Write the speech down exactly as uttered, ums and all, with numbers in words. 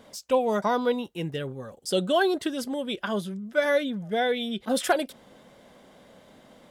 restore harmony in their world. So going into this movie, I was very, very, I was trying to